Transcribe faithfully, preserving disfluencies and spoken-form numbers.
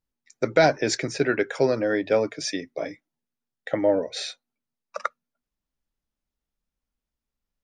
The bat is considered a culinary delicacy by Comoros.